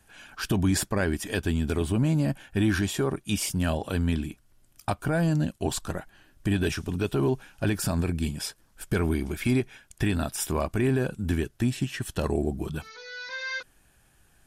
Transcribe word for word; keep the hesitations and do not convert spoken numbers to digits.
Чтобы исправить это недоразумение, режиссер и снял «Амели». «Окраины Оскара». Передачу подготовил Александр Генис. Впервые в эфире тринадцатого апреля две тысячи второго года.